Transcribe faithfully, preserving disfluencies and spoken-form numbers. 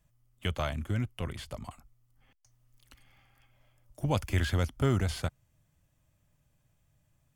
jota en kyennyt todistamaan. Kuvat kirsivät pöydässä,